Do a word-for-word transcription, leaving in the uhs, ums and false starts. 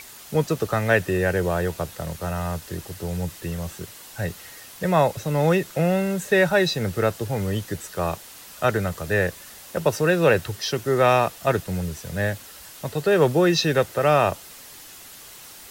もうちょっと考えてやればよかったのかなということを思っています。はい。でまあその音声配信のプラットフォームいくつかある中でやっぱそれぞれ特色があると思うんですよね。まあ、例えばボイシーだったら